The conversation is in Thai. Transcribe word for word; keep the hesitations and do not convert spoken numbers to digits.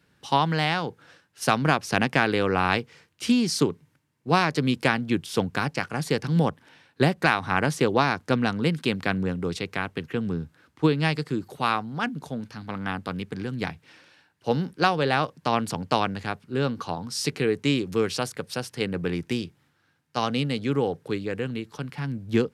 พร้อมแล้วสำหรับสถานการณ์เลวร้ายที่สุดว่าจะมีการหยุดส่งก๊าซจากรัสเซียทั้งหมดและกล่าวหารัสเซียว่ากำลังเล่นเกมการเมืองโดยใช้ก๊าซเป็นเครื่องมือพูดง่ายๆก็คือความมั่นคงทางพลังงานตอนนี้เป็นเรื่องใหญ่ผมเล่าไปแล้วตอนสองตอนนะครับเรื่องของ security versus กับ sustainability ตอนนี้ในยุโรปคุยกันเรื่องนี้ค่อนข้างเยอะ